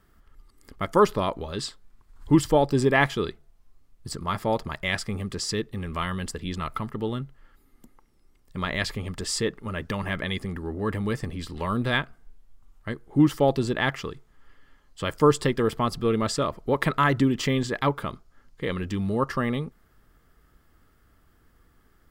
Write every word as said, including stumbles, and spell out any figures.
My first thought was, whose fault is it actually? Is it my fault? Am I asking him to sit in environments that he's not comfortable in? Am I asking him to sit when I don't have anything to reward him with and he's learned that? Right? Whose fault is it actually? So I first take the responsibility myself. What can I do to change the outcome? Okay, I'm going to do more training.